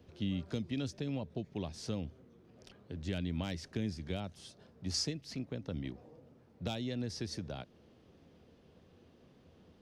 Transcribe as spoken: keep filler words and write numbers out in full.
que Campinas tem uma população de animais, cães e gatos, de cento e cinquenta mil. Daí a necessidade.